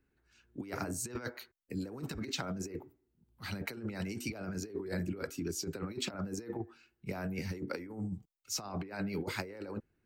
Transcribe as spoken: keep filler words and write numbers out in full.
ويعذبك لو انت ما جيتش على مزاجه. واحنا هنتكلم يعني ايه تيجي على مزاجه يعني دلوقتي، بس انت لو ما جيتش على مزاجه يعني هيبقى يوم صعب يعني وحياه لو